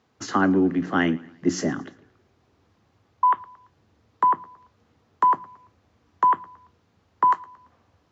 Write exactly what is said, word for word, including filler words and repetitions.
time we will be playing this sound.